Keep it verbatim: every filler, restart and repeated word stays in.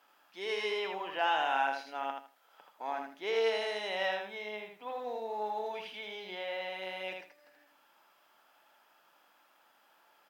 qui ужасно, он кемни души.